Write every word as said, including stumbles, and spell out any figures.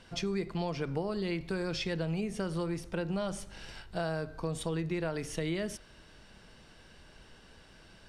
Znači uvijek može bolje i to je još jedan izazov ispred nas, konsolidirali se jesmo.